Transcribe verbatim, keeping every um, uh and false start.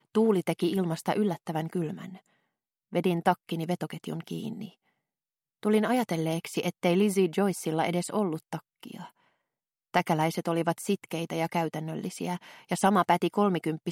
Tuuli teki ilmasta yllättävän kylmän. Vedin takkini vetoketjun kiinni. Tulin ajatelleeksi, ettei Lizzie Joycella edes ollut takkia. Täkäläiset olivat sitkeitä ja käytännöllisiä, ja sama päti kolmikymppisille